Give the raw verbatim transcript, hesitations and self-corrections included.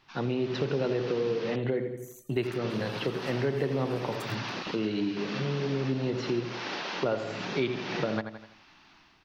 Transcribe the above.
আমি ছোটকালে তো অ্যান্ড্রয়েড দেখলাম না, ছোট অ্যান্ড্রয়েড দেখলাম আমরা কখন, এই আমি মেবি নিয়েছি ক্লাস এইট বা নাইন।